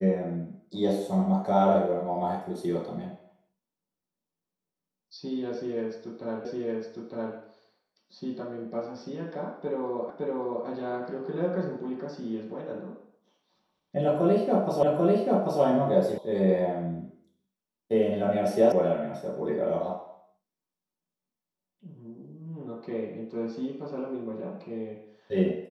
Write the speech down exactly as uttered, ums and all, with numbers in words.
Em, y esos son los más caros y bueno, como más exclusivos también. Sí, así es, total. Sí, también pasa así acá, pero allá creo que la educación pública sí es buena, ¿no? En los colegios pasa, en los colegios pasa lo mismo que decís. Em, en la universidad, buena la universidad pública, la verdad. Mm, ok, entonces sí pasa lo mismo allá, que Sí.